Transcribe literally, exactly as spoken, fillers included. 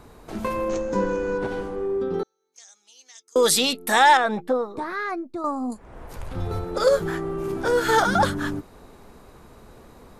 Così tanto. Tanto. Uh, uh.